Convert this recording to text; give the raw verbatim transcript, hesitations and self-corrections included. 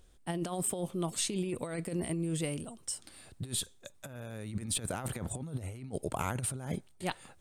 En dan volgen nog Chili, Oregon en Nieuw-Zeeland. Dus uh, je bent in Zuid-Afrika begonnen, de Hemel op Aarde Vallei. Ja.